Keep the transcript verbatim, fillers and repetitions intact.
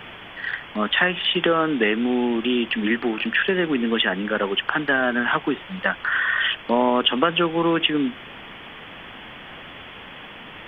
어, 차익 실현 매물이 좀 일부 좀 출회되고 있는 것이 아닌가라고 좀 판단을 하고 있습니다. 어, 전반적으로 지금